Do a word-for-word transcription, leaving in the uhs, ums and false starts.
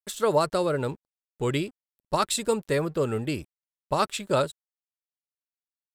రాష్ట్ర వాతావరణం పొడి, పాక్షికం తేమతో నుండి పాక్షిక